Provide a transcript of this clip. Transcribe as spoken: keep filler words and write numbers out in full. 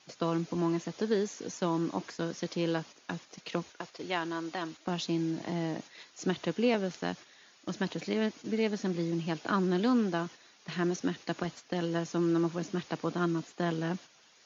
storm på många sätt och vis, som också ser till att, att, kropp, att hjärnan dämpar sin eh, smärtupplevelse. Och smärtupplevelsen blir ju en helt annorlunda. Det här med smärta på ett ställe som när man får smärta på ett annat ställe.